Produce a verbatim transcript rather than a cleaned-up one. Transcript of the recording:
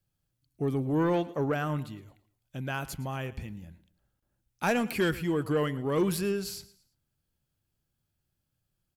or the world around you, and that's my opinion. I don't care if you are growing roses